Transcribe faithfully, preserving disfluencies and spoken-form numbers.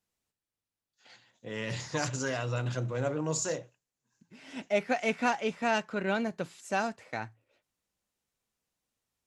אז אנחנו בואי נעביר נושא. איך הקורונה תופסה אותך?